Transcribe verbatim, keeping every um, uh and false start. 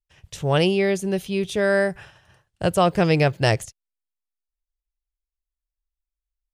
twenty years in the future? That's all coming up next.